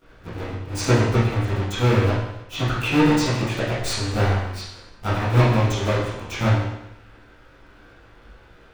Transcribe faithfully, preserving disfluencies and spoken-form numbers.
Instead of looking for Victoria, she procured a ticket for Epsom Downs and had not long to wait for the train.